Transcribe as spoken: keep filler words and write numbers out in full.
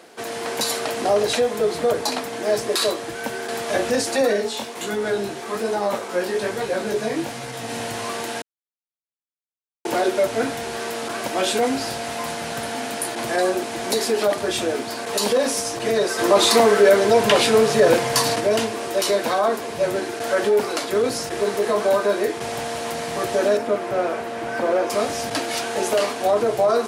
Now the shape looks good. Nicely cooked. At this stage, we will put in our vegetable, everything. Bell pepper, mushrooms, and mix it up with shrimps. In this case, mushrooms, we have enough mushrooms here. When they get hard, they will produce the juice. It will become watery. Put the rest of the soya sauce. As the water boils,